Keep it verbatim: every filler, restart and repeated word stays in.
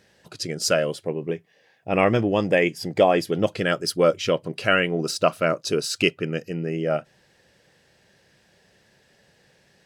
marketing and sales probably. And I remember one day some guys were knocking out this workshop and carrying all the stuff out to a skip in the in the uh,